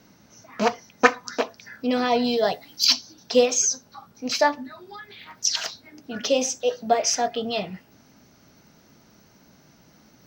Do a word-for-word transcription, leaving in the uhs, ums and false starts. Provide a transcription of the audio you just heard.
You know how you like kiss and stuff? You kiss it butt sucking in.